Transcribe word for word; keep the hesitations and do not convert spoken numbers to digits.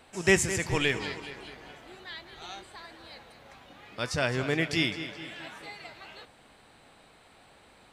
उद्देश्य से खोले हो? अच्छा, ह्यूमैनिटी।